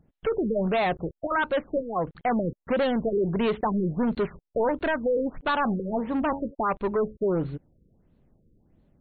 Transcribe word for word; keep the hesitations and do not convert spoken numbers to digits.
Tudo bom, Beto? Olá, pessoal. É uma grande alegria estarmos juntos outra vez para mais um bate-papo gostoso.